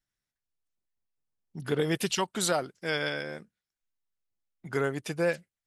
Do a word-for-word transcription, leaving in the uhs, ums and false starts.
Gravity çok güzel. Ee, Gravity'de